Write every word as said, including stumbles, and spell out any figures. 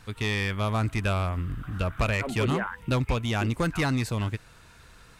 che va avanti da, da parecchio, da no? Da un po' di anni. Quanti anni sono che